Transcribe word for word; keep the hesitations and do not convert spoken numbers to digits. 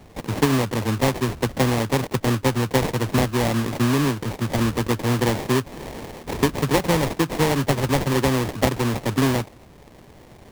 Wspólnie prezentacji, spotkania autorskie, Pan pewnie też rozmawia z innymi uczestnikami tego kongresu. Sytuacja na świecie, także w naszym regionie jest bardzo niestabilna.